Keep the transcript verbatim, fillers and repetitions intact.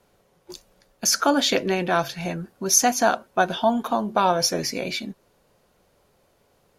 A scholarship named after him was set up by the Hong Kong Bar Association.